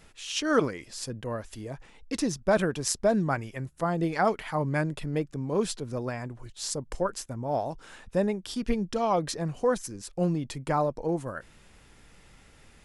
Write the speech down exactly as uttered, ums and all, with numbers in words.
"Surely," said Dorothea, "it is better to spend money in finding out how men can make the most of the land which supports them all, than in keeping dogs and horses only to gallop over it."